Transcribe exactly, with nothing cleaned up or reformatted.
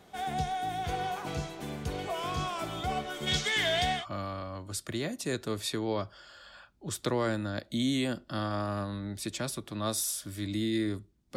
Восприятие этого всего устроено, и э, сейчас вот у нас ввели